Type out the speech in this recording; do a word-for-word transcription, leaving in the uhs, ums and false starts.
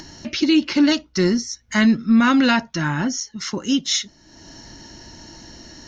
Deputy collectors and mamlatdars for each